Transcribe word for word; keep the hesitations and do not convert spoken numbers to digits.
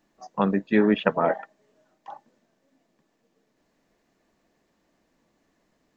on the Jewish Shabbat.